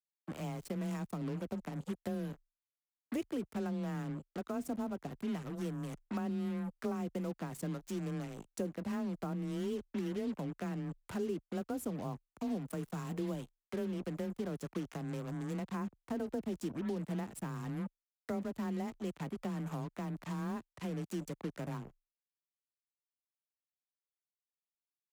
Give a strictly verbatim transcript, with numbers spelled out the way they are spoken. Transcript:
แอร์ใช่ไหมคะฝั่งนู้นก็ต้องการฮีเตอร์วิกฤตพลังงานแล้วก็สภาพอากาศที่หนาวเย็นเนี่ยมันกลายเป็นโอกาสสำหรับจีนยังไงจนกระทั่งตอนนี้มีเรื่องของการผลิตแล้วก็ส่งออกผ้าห่มไฟฟ้าด้วยเรื่องนี้เป็นเรื่องที่เราจะคุยกันในวันนี้นะคะท่านดร.ไพจิตรวิบูลย์ธนสารรองประธานและเลขาธิการหอการค้าไทยในจีนจะคุยกับเรา